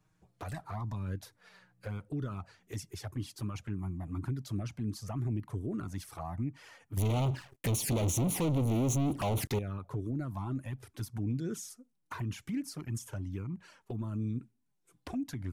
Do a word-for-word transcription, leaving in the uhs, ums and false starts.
bei der Arbeit äh, oder ich, ich habe mich zum Beispiel, man, man könnte zum Beispiel im Zusammenhang mit Corona sich fragen, wäre es vielleicht sinnvoll gewesen, auf der Corona-Warn-App des Bundes ein Spiel zu installieren, wo man Punkte